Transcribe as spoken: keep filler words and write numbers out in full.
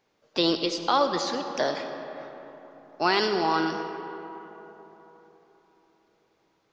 Thing is all the sweeter when one